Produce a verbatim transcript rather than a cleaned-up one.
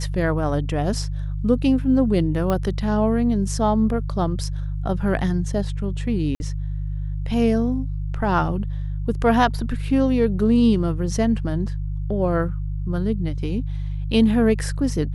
farewell address, looking from the window at the towering and somber clumps of her ancestral trees. Pale, proud, with perhaps a peculiar gleam of resentment, or malignity, in her exquisite